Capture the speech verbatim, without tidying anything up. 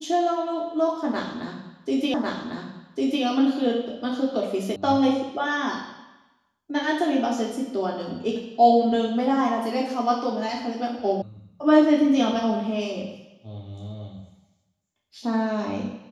เชื่อเรื่องโลกโลกขนานนะ จริง ๆ ขนานนะ จริง ๆ แล้วมันคือ มันคือกฎฟิสิกส์ ตองเลยคิดว่า น่าจะมี Biosense ตัวหนึ่ง อีกองค์หนึ่งไม่ได้ เราจะเรียกคำว่าตัวไม่ได้ เขาเรียกว่าองค์ Biosense จริง ๆ แล้วเป็นองค์เทพ ใช่